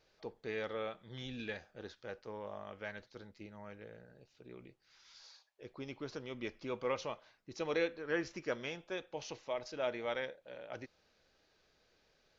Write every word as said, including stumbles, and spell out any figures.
per mille rispetto a Veneto, Trentino e, le- e Friuli. E quindi questo è il mio obiettivo, però insomma, diciamo re- realisticamente posso farcela arrivare eh, a